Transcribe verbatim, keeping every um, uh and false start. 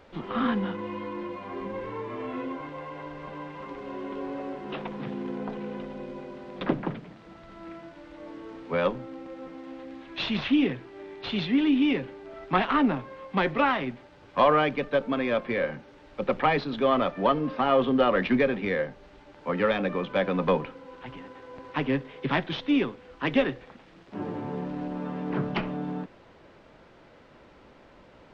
معانا. Well? She's here. She's really here. My Anna, my bride. All right, get that money up here. But the price has gone up. one thousand dollars. You get it here. Or your Anna goes back on the boat. I get it. I get it. If I have to steal, I get it.